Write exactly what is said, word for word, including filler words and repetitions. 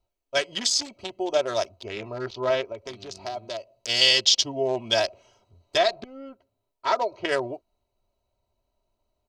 Like, you see people that are, like, gamers, right? Like, they just have that edge to them that, that dude, I don't care. Wh-